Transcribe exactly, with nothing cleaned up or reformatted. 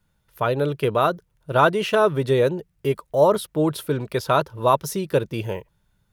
Final के बाद, राजिशा विजयन एक और स्पोर्ट्स फ़िल्म के साथ वापसी करती हैं.